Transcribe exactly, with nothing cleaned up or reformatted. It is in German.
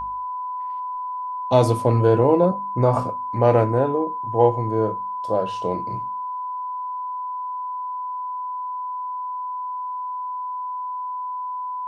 Also von Verona nach Maranello brauchen wir drei Stunden.